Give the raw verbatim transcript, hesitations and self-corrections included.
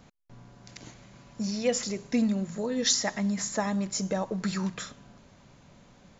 Если ты не уволишься, они сами тебя убьют.